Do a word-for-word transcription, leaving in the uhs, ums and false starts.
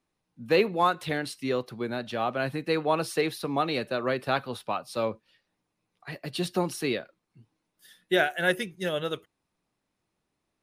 they want Terrence Steele to win that job, and I think they want to save some money at that right tackle spot. So I, I just don't see it. Yeah, and I think, you know, another